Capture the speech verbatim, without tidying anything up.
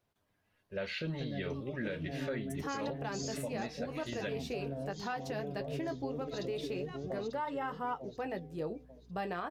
La chenille roule les feuilles des plantes sans sa chrysalide. तथा च दक्षिणपूर्वप्रदेशे गङ्गायाः उपनद्यौ बना